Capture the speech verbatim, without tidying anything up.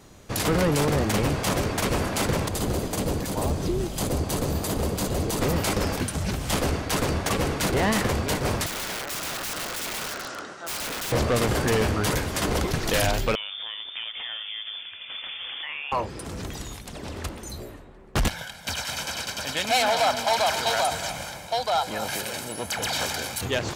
Where do I know that name from? Monty? Yes. Yeah. His brother created Root. Yeah, but oh. Hey, hold up, hold up, hold up. Hold up. Yeah, okay, we'll go play something. Yes.